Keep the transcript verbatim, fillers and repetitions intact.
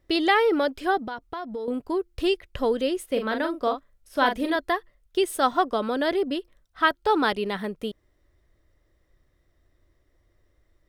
ପିଲାଏ ମଧ୍ୟ ବାପା ବୋଉଙ୍କୁ ଠିକ୍ ଠଉରେଇ ସେମାନଙ୍କ ସ୍ୱାଧୀନତା କି ସହଗମନରେ ବି ହାତ ମାରିନାହାନ୍ତି ।